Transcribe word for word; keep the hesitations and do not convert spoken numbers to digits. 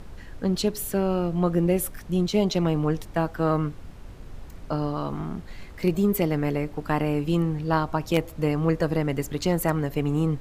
încep să mă gândesc din ce în ce mai mult dacă uh, credințele mele cu care vin la pachet de multă vreme despre ce înseamnă feminin